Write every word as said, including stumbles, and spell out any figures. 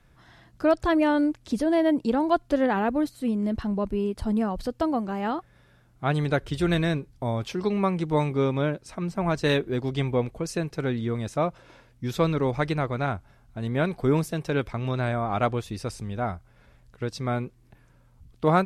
그렇다면 기존에는 이런 것들을 알아볼 수 있는 방법이 전혀 없었던 건가요? 아닙니다. 기존에는 어, 출국만기보험금을 삼성화재 외국인보험 콜센터를 이용해서 유선으로 확인하거나 아니면 고용센터를 방문하여 알아볼 수 있었습니다. 그렇지만 또한